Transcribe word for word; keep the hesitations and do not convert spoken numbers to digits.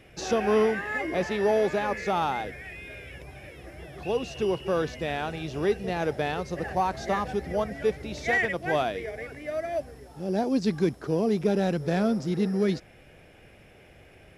Some room as he rolls outside. Close to a first down. He's ridden out of bounds, so the clock stops with one fifty-seven to play. Well, that was a good call. He got out of bounds. He didn't waste